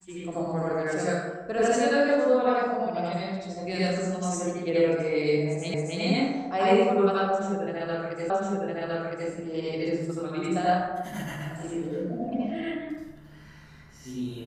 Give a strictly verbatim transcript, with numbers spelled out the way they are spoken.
sí, como por diversión. Pero si yo veo fútbol es como que no tiene mucho sentido, entonces no sé si quiero que me enseñe. Ahí disculpa, no sé entrenador, porque no sé entrenador, porque es, eres futbolista. Así que... Sí.